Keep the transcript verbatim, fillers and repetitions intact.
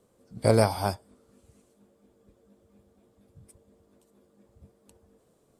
بلعها.